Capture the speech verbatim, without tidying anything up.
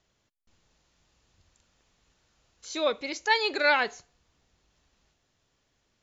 все перестань играть